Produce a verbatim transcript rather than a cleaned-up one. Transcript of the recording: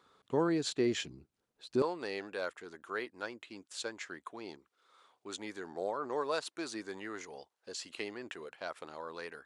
Victoria Station, still named after the great nineteenth century queen, was neither more nor less busy than usual as he came into it half an hour later.